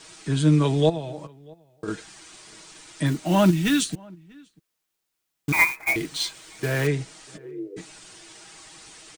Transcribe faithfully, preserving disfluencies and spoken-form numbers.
is in the law of the Lord, and on his day